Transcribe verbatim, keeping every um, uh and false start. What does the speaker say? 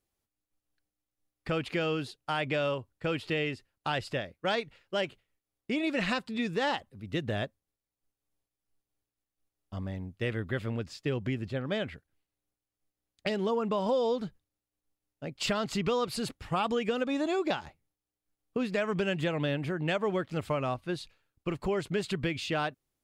Coach goes, I go. Coach stays, I stay. Right? Like, he didn't even have to do that. If he did that, I mean, David Griffin would still be the general manager. And lo and behold, like, Chauncey Billups is probably going to be the new guy who's never been a general manager, never worked in the front office. But, of course, Mister Big Shot